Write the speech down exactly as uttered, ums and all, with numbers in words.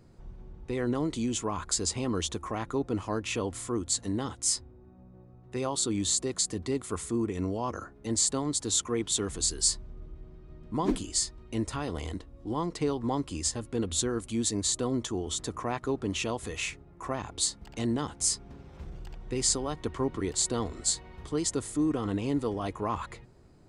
They are known to use rocks as hammers to crack open hard-shelled fruits and nuts. They also use sticks to dig for food and water, and stones to scrape surfaces. Monkeys. In Thailand, long-tailed monkeys have been observed using stone tools to crack open shellfish, crabs, and nuts. They select appropriate stones, place the food on an anvil-like rock,